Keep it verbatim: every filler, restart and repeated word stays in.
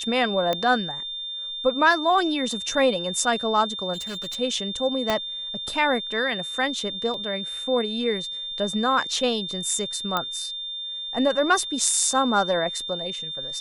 rich man would have done that. But my long years of training in psychological interpretation told me that a character and a friendship built during forty years does not change in six months, and that there must be some other explanation for this.